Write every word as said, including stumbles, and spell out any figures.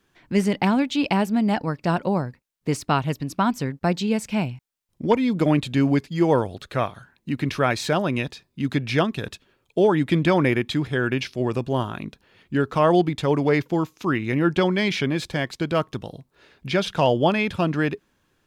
Visit allergy asthma network dot org. This spot has been sponsored by G S K. What are you going to do with your old car? You can try selling it, you could junk it, or you can donate it to Heritage for the Blind. Your car will be towed away for free and your donation is tax deductible. Just call one eight hundred